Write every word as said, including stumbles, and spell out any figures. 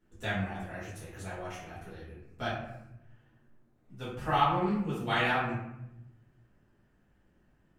them rather, I should say, because I watched it after they did. But the problem with Whiteout,